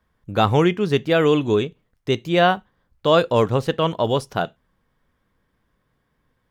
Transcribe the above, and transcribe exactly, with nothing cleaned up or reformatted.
গাহৰিটো যেতিয়া ৰলগৈ তেতিয়া তই অৰ্ধচেতন অৱস্থাত